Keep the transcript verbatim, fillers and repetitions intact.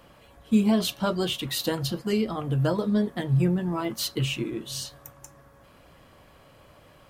He has published extensively on development and human rights issues.